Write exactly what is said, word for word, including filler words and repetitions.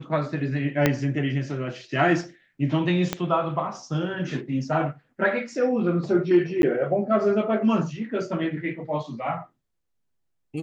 com as inteligências artificiais, então tem estudado bastante, assim, sabe? Para que, que você usa no seu dia a dia? É bom que às vezes eu pego umas dicas também do que, que eu posso usar.